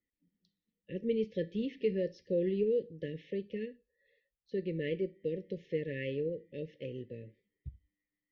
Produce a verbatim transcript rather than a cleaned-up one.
Administrativ gehört Scoglio d'Affrica zur Gemeinde Portoferraio auf Elba.